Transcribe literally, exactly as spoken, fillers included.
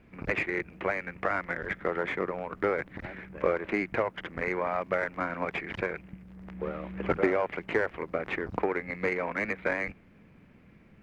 initiating planning primaries because I sure don't want to do it. But if he talks to me, well, I'll bear in mind what you said. Well, but be awfully careful about your quoting me on anything.